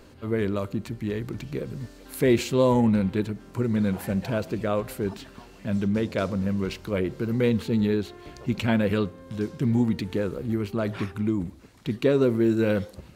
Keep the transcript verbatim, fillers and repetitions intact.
I'm very lucky to be able to get him. Faye Sloan and did put him in a fantastic outfit, and the makeup on him was great. But the main thing is he kind of held the, the movie together. He was like the glue. Together with uh,